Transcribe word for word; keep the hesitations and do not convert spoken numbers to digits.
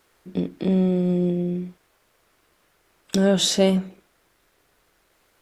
Mm, mm, no lo sé.